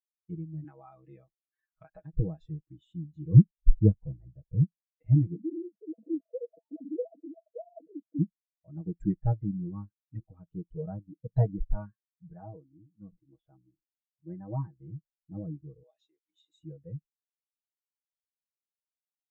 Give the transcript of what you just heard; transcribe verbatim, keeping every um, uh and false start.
ĩrĩ mwena wa ũrĩo. Gatagatĩ wa shape ici njirũ cia kona ithatũ, hena gĩthimi ona gũtuĩka thĩinĩ wa nĩ kũhakĩtwo rangi ũtariĩ ta brown no ti mũcamu. Mwena wa thĩ na wa igũrũ wa shape ici ciothe